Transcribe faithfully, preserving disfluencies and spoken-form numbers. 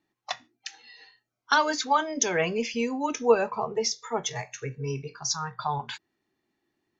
I was wondering if you would work on this project with me because I can't